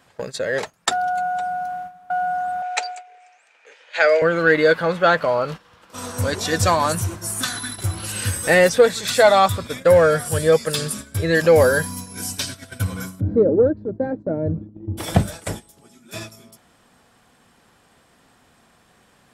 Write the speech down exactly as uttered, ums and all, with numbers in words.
One second. However, the radio comes back on, which it's on, and it's supposed to shut off with the door when you open either door. See, it works with that side.